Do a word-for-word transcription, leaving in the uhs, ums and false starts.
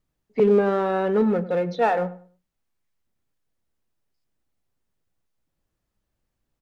Film eh, non molto leggero.